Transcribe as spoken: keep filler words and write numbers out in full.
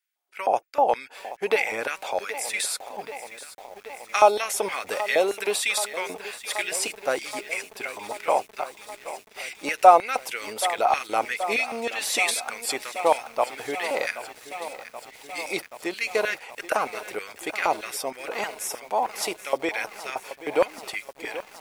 prata om hur det är att ha ett syskon. Alla som hade äldre syskon skulle sitta i ett rum och prata. I ett annat rum skulle alla med yngre syskon sitta och prata om hur det är. I ytterligare ett annat rum fick alla som var ensambarn sitta och berätta hur de tycker